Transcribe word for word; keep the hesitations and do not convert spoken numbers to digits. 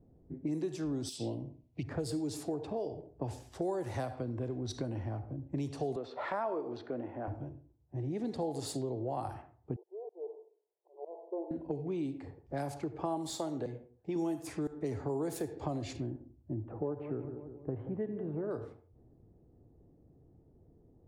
into Jerusalem because it was foretold before it happened that it was going to happen. And he told us how it was going to happen. And he even told us a little why. But a week after Palm Sunday, he went through a horrific punishment and torture that he didn't deserve.